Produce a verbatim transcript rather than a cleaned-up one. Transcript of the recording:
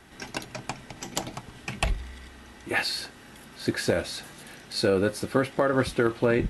Yes, success. So that's the first part of our stir plate.